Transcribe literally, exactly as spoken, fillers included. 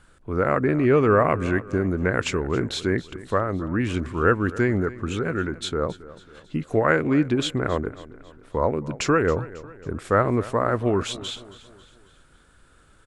without any other object than the natural instinct to find the reason for everything that presented itself, he quietly dismounted, followed the trail, and found the five horses.